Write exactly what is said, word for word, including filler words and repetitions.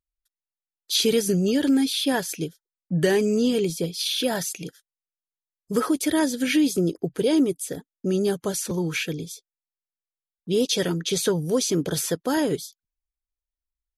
Чрезмерно счастлив, да нельзя счастлив. Вы хоть раз в жизни, упрямиться, меня послушались. Вечером часов восемь просыпаюсь.